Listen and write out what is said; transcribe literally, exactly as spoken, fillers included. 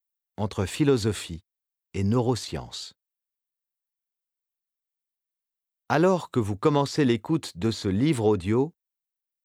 entre philosophie et neurosciences. Alors que vous commencez l'écoute de ce livre audio,